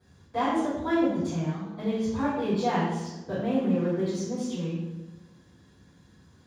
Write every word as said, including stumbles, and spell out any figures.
That is the point of the tale, and it is partly a jest, but mainly a religious mystery.